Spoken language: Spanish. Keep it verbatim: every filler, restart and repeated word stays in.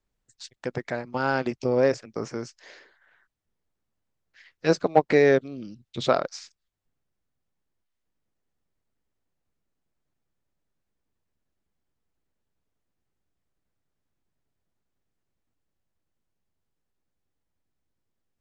que te cae mal y todo eso. Entonces, es como que, mm, tú sabes.